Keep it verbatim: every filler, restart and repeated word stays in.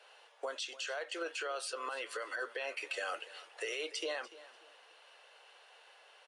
When she tried to withdraw some money from her bank account, the A T M